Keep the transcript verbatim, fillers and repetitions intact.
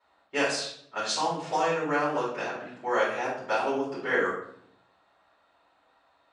Yes, I saw him flying around like that before I had the battle with the bear.